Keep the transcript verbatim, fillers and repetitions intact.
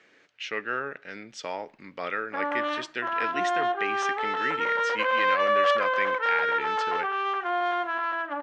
sugar and salt and butter, and like it's just they're at least they're basic ingredients, you, you know, and there's nothing added into it.